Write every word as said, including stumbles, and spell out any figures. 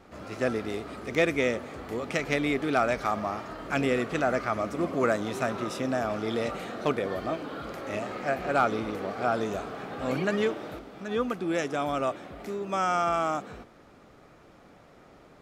ဒီချက်လေးတွေတကယ်တကယ်ဟိုအခက်အခဲလေးတွေ့လာတဲ့အခါမှာအန်ဒီရတွေဖြစ်လာတဲ့အခါမှာသူတို့ကိုယ်တိုင်ရင်ဆိုင်ဖြစ်ရှင်းနိုင်အောင်လေးလဲဟုတ်တယ်ပေါ့နော်အဲအဲ့ဒါလေးတွေပေါ့အဲ့ဒါလေးရဟိုနှစ်မျိုးနှစ်မျိုးမတူတဲ့အကြောင်းကတော့သူမှ